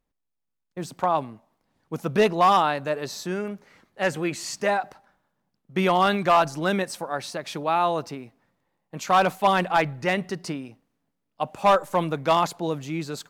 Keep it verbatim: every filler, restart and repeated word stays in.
Here's the problem with the big lie that as soon as we step beyond God's limits for our sexuality and try to find identity apart from the gospel of Jesus